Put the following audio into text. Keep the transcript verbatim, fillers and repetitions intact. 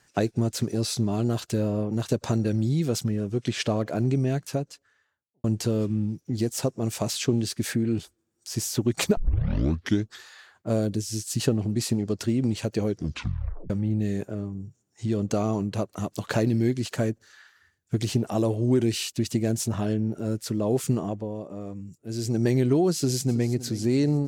EICMA zum ersten Mal nach der, nach der Pandemie, was man ja wirklich stark angemerkt hat. Und ähm, jetzt hat man fast schon das Gefühl, es ist zurück. Okay. Äh, das ist sicher noch ein bisschen übertrieben. Ich hatte heute Termine ähm, hier und da und habe hab noch keine Möglichkeit, wirklich in aller Ruhe durch, durch die ganzen Hallen äh, zu laufen. Aber ähm, es ist eine Menge los, es ist eine Menge zu sehen.